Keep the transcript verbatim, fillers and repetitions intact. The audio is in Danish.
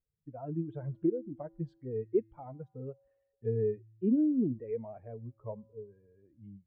sit eget liv, så han spillede den faktisk øh, et par andre steder, øh, inden Mine Damer og Herrer udkom øh, i